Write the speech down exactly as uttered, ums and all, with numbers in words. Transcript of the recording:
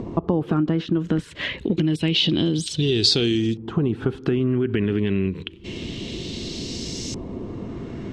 or foundation of this organisation is? Yeah, so twenty fifteen, we'd been living in